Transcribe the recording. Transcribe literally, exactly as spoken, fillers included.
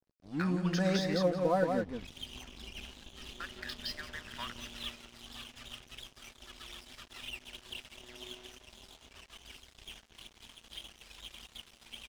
You made no bargain.